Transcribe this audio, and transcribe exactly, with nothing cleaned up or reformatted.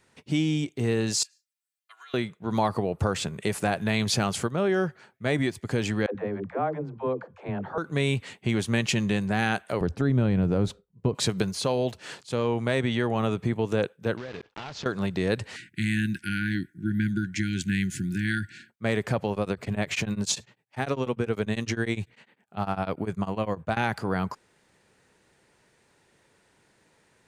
He is a really remarkable person. If that name sounds familiar, maybe it's because you read David Goggins' book, Can't Hurt Me. He was mentioned in that. Over three million of those books have been sold. So maybe you're one of the people that, that read it. I certainly did. And I remembered Joe's name from there, made a couple of other connections, had a little bit of an injury uh, with my lower back around